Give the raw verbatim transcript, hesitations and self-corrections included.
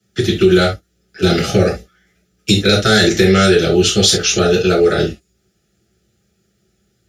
que titula La Mejor y trata el tema del abuso sexual laboral.